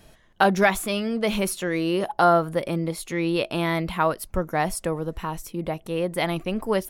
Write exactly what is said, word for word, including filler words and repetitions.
addressing the history of the industry and how it's progressed over the past few decades. And I think with